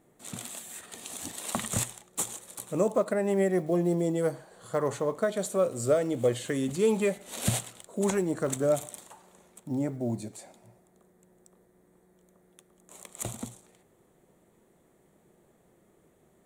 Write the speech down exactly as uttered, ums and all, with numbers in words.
Но, по крайней мере, более-менее хорошего качества за небольшие деньги. Хуже никогда не будет.